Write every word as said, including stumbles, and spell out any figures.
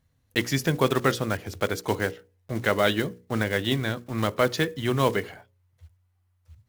Existen cuatro personajes para escoger: un caballo, una gallina, un mapache y una oveja.